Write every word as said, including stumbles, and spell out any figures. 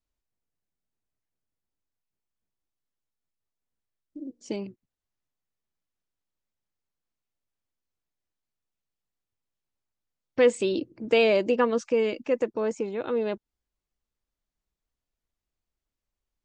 Sí, pues sí, de, digamos que, ¿qué te puedo decir yo? A mí me